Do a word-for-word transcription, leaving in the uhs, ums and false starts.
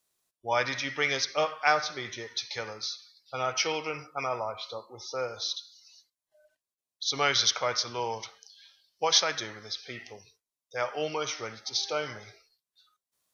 Why did you bring us up out of Egypt to kill us, and our children and our livestock with thirst?" So Moses cried to the Lord, "What shall I do with this people? They are almost ready to stone me."